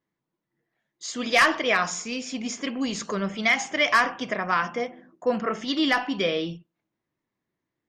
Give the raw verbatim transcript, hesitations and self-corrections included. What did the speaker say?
Sugli altri assi si distribuiscono finestre architravate con profili lapidei.